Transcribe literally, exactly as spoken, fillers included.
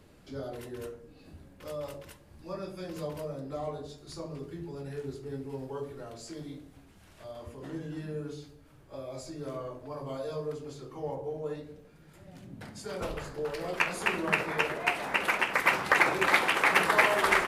Out of here. Uh, one of the things I want to acknowledge some of the people in here that's been doing work in our city uh, for many years. Uh, I see uh, one of our elders, Mister Carl Boyd. Stand up, Mister Boyd. I see you right there.